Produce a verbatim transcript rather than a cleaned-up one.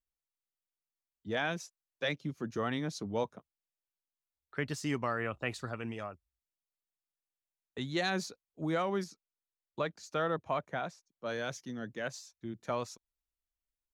Yaz, thank you for joining us and welcome. Great to see you, Mario. Thanks for having me on. Yaz, we always like to start our podcast by asking our guests to tell us